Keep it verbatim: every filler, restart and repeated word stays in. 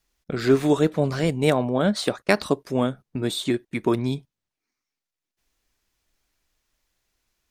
Je vous répondrai néanmoins sur quatre points, monsieur Pupponi.